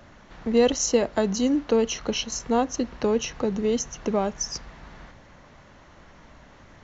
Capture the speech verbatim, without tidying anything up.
версия один точка шестнадцать точка двести двадцать